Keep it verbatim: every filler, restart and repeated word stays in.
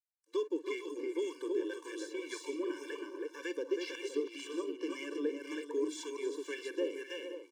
dopo che un voto del Consiglio Comunale aveva deciso di non tenerle nel corso di Offelia Dei.